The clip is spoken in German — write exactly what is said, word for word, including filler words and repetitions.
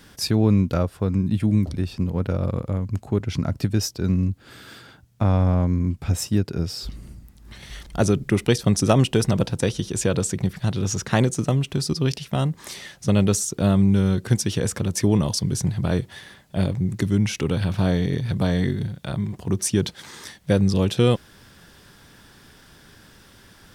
Aktionen da von Jugendlichen oder ähm, kurdischen AktivistInnen ähm, passiert ist. Also du sprichst von Zusammenstößen, aber tatsächlich ist ja das Signifikante, dass es keine Zusammenstöße so richtig waren, sondern dass ähm, eine künstliche Eskalation auch so ein bisschen herbei ähm, gewünscht oder herbei, herbei ähm, produziert werden sollte.